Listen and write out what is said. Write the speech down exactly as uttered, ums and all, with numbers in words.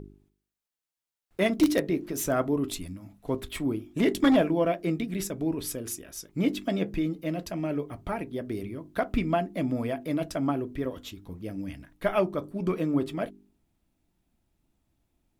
En tich adek saa aboro otieno, koth chwe. Liet manie alwora en digris aboro Celsius. Ng'ich manie piny en atamalo apar gi abiriyo, ka pi man e muya en atamalo piero ochiko gi ang'wen. Ka auka kudho e ng'wech mar